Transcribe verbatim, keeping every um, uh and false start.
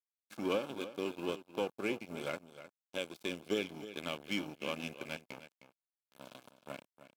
sure that those who are cooperating with us have the same values and our views on international uh, right, right.